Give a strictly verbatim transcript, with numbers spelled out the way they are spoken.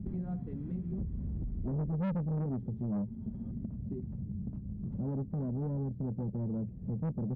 quedas en medio. Las setecientos son bien posible. Sí. A ver, espera, voy a ver si lo puedo traer de aquí, aquí porque